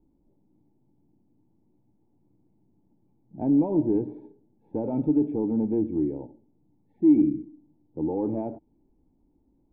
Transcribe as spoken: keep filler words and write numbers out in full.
And Moses said unto the children of Israel, See, the Lord hath